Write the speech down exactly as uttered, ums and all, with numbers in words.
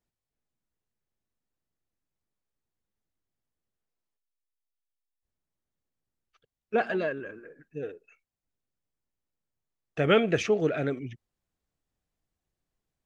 لا لا لا, لا. تمام، ده شغل انا.